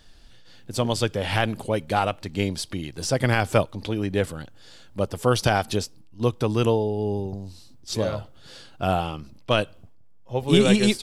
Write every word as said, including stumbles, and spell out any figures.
It's almost like they hadn't quite got up to game speed. The second half felt completely different, but the first half just looked a little slow. Yeah. Um, but hopefully, he, that gets he,